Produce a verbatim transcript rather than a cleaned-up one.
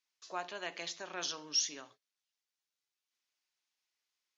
quatre d'aquesta resolució.